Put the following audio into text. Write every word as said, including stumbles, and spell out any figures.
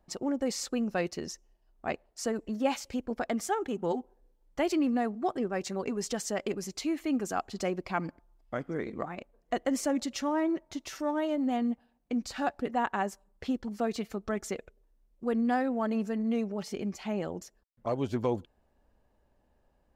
So all of those swing voters, right? So yes, people, and some people, they didn't even know what they were voting for. It was just a, it was a two fingers up to David Cameron. I agree. Right. And, and so to try and, to try and then interpret that as people voted for Brexit when no one even knew what it entailed. I was involved